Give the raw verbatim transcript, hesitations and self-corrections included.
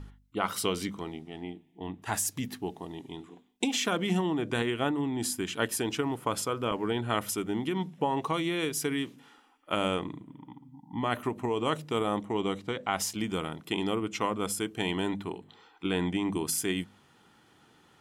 یخسازی کنیم، یعنی اون تثبیت بکنیم این رو. این شبیه اونه، دقیقاً اون نیستش. اکسنچر مفصل درباره این حرف زده، میگه بانک‌ها یه سری ماکرو پروداکت دارن، پروداکت‌های اصلی دارن که اینا رو به چهار دسته پیمنت و لندینگ و سیو